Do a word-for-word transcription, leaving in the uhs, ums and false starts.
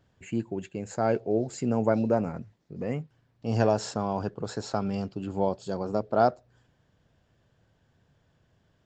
fica ou de quem sai, ou se não vai mudar nada, tudo bem? Em relação ao reprocessamento de votos de Águas da Prata,